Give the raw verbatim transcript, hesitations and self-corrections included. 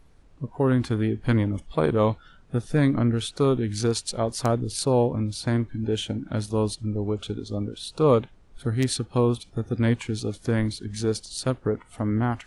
According to the opinion of Plato, the thing understood exists outside the soul in the same condition as those under which it is understood, for he supposed that the natures of things exist separate from matter.